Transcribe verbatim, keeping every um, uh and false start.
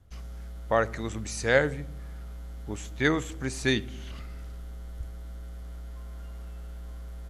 para que os observe os teus preceitos.